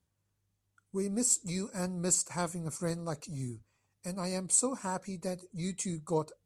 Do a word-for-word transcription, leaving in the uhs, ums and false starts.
We missed you and missed having a friend like you, and I am so happy that you two got